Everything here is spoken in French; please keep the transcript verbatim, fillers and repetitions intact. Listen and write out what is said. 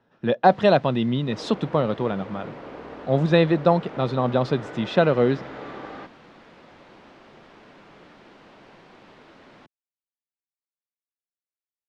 Le après la pandémie n'est surtout pas un retour à la normale. On vous invite donc dans une ambiance auditive chaleureuse